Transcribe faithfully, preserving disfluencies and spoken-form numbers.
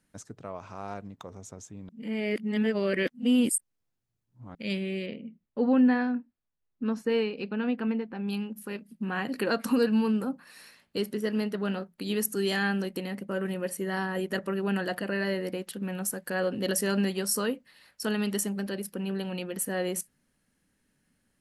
tienes que trabajar ni cosas así, ¿no? Eh, tiene mejor vis- Ajá. eh, hubo una, no sé, económicamente también fue mal, creo, a todo el mundo, especialmente, bueno, que yo iba estudiando y tenía que pagar la universidad y tal, porque, bueno, la carrera de Derecho, al menos acá, donde, de la ciudad donde yo soy, solamente se encuentra disponible en universidades